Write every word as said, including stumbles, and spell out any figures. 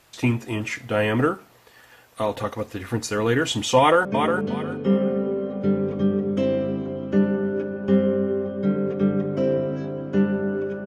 sixteenth inch diameter. I'll talk about the difference there later. Some solder, solder, solder.